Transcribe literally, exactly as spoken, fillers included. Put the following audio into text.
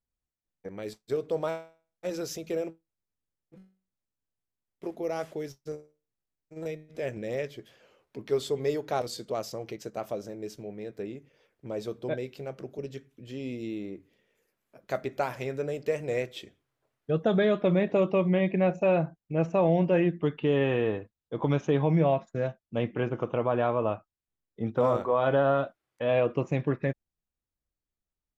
Mas eu tô mais assim querendo procurar coisa na internet, porque eu sou meio cara da situação, o que que você tá fazendo nesse momento aí, mas eu tô É, meio que na procura de, de captar renda na internet. eu também, eu também tô, tô meio que nessa, nessa onda aí, porque eu comecei home office, né? Na empresa que eu trabalhava lá. Então Ah, agora é, eu tô cem por cento